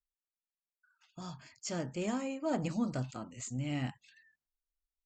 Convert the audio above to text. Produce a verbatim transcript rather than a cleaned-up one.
あ、じゃあ出会いは日本だったんですね。